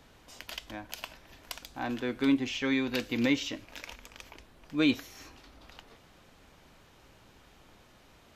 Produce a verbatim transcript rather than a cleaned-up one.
Yeah, I'm going to show you the dimension, width.